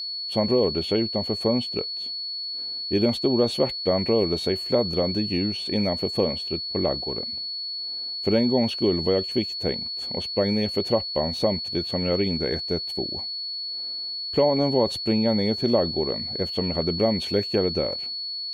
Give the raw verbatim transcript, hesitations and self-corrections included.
som rörde sig utanför fönstret. I den stora svärtan rörde sig fladdrande ljus innanför fönstret på laggården. För en gångs skull var jag kvicktänkt och sprang ner för trappan samtidigt som jag ringde ett ett två. Planen var att springa ner till laggården eftersom jag hade brandsläckare där.